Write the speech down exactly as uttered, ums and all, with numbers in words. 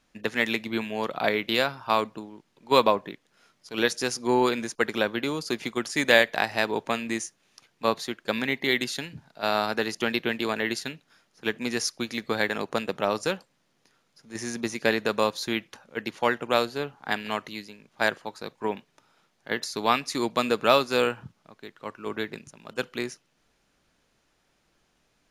definitely give you more idea how to go about it. So let's just go in this particular video. So if you could see that I have opened this Burp Suite Community Edition, uh, that is twenty twenty-one edition. So let me just quickly go ahead and open the browser. So this is basically the Burp Suite default browser. I am not using Firefox or Chrome, right? So once you open the browser, okay, it got loaded in some other place.